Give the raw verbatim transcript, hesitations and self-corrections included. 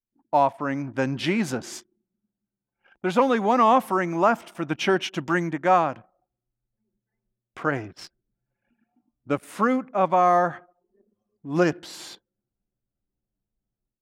offering than Jesus. There's only one offering left for the church to bring to God. Praise. The fruit of our lips.